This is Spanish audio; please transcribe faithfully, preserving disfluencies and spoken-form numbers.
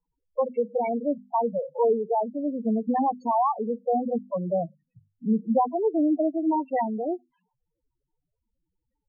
porque traen respaldo, o igual si les hacemos una fachada, ellos pueden responder. Ya cuando son empresas más grandes,